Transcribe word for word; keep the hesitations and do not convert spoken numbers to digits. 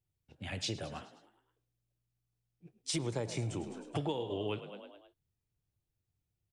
你还记得吗？记不太清楚，不过我我